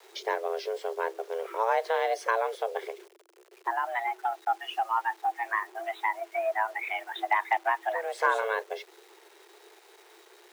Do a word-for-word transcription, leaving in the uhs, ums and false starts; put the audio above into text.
بیشتر باهاشون صحبت بکنیم. آقای طاهری سلام، صبح بخیر. سلام علیکم، صبح شما و صبح مردم شریف ایران بخیر باشه. در خدمتتونم. سلامت باشید.